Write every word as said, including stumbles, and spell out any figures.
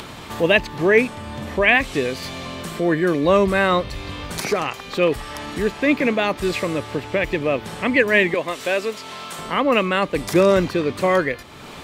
Well, that's great practice for your low mount shot. So you're thinking about this from the perspective of, I'm getting ready to go hunt pheasants. I want to mount the gun to the target.